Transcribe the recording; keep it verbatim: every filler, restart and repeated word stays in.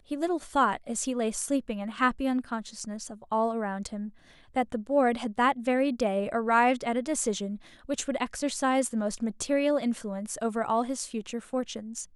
He little thought, as he lay sleeping in happy unconsciousness of all around him, that the board had that very day arrived at a decision which would exercise the most material influence over all his future fortunes.